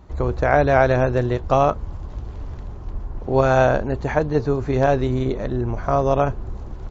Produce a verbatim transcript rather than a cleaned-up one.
وتعالى على هذا اللقاء، ونتحدث في هذه المحاضرة